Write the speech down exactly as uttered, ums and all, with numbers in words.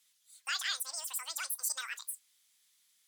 Large irons may be used for soldering joints and sheet metal objects.